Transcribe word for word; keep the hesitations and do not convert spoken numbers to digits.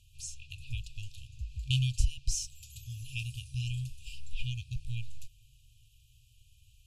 and how to build it. Mini tips on how to get better, how to upgrade